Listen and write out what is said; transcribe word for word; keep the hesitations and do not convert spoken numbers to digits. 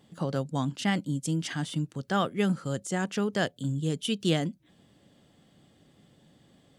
口的网站已经查询不到任何加州的营业据点。